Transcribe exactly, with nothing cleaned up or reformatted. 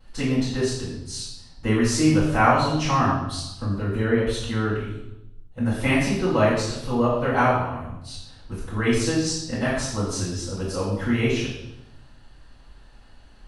into distance, they receive a thousand charms from their very obscurity, and the fancy delights to fill up their outlines with graces and excellences of its own creation.